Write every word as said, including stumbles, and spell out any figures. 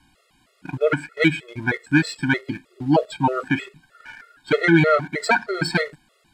a modification you can make to this to make it much more efficient. So here we have exactly the same